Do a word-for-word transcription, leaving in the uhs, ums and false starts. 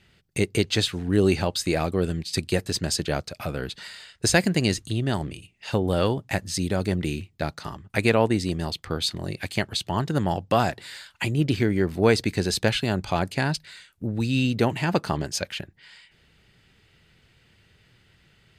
It it just really helps the algorithms to get this message out to others. The second thing is email me, hello at z dog m d dot com. I get all these emails personally. I can't respond to them all, but I need to hear your voice because especially on podcast, we don't have a comment section.